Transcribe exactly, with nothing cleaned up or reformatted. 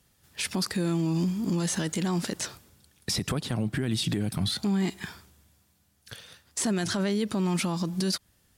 Je pense qu'on on va s'arrêter là, en fait. C'est toi qui as rompu à l'issue des vacances ? Ouais. Ça m'a travaillé pendant genre deux,